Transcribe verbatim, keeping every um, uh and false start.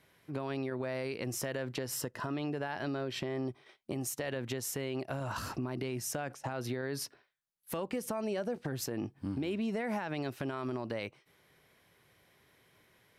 going your way, instead of just succumbing to that emotion, instead of just saying, ugh, my day sucks, how's yours? Focus on the other person. Mm-hmm. Maybe they're having a phenomenal day.